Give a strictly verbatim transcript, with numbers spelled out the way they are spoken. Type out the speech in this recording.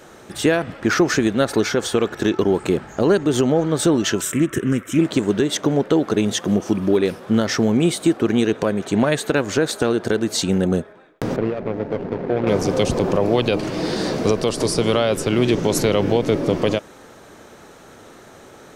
Я пішовши від нас лише в сорок три роки, але безумовно залишив слід не тільки в одеському та українському футболі. В нашому місті турніри пам'яті майстра вже стали традиційними. Приятно за те, що пам'ятають, за те, що проводять, за те, що збираються люди після роботи, то понятно.